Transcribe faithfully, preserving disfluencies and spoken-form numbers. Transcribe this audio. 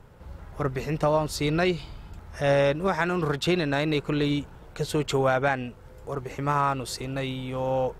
warbixinta waan siinay een waxaan u rajaynaynaa inay kulli ka soo jawaabaan warbiximahaanu siinay iyo